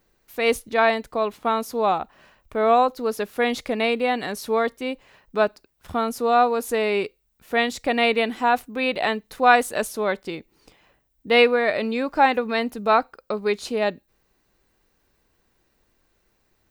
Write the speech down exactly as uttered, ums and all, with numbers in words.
faced giant called Francois. Perrault was a French-Canadian and swarthy, but Francois was a French-Canadian half-breed and twice as swarthy. They were a new kind of man to buck, of which he had